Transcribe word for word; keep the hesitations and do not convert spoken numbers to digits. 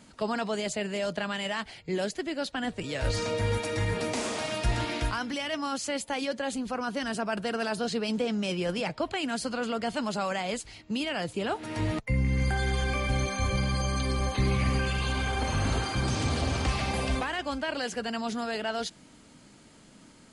Como no podía ser de otra manera, los típicos panecillos. Ampliaremos esta y otras informaciones a partir de las dos y veinte en Mediodía Cope, y nosotros lo que hacemos ahora es mirar al cielo. Para contarles que tenemos nueve grados